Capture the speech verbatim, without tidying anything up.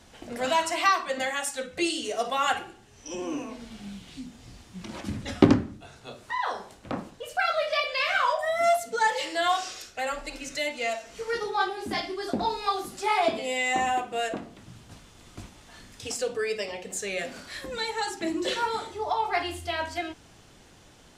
And for that to happen, there has to be a body. Mm. Oh, he's probably dead now. Yes, blood. No, I don't think he's dead yet. You were the one who said he was almost dead. Yeah, but he's still breathing. I can see it. My husband. Oh, you already stabbed him.